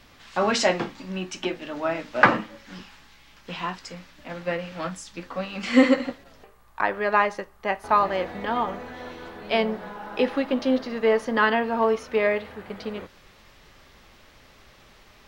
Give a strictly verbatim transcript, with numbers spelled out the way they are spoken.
I wish I didn't need to give it away, but you have to. Everybody wants to be queen. I realize that that's all they've known. And if we continue to do this in honor of the Holy Spirit, if we continue